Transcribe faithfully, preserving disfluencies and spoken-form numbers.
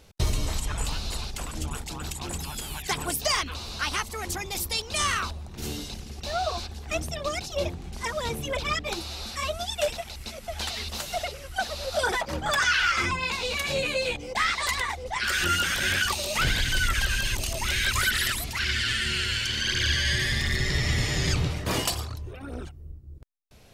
That was them! I have to return this thing now! No! I'm still watching it! I want to see what happens! I need it!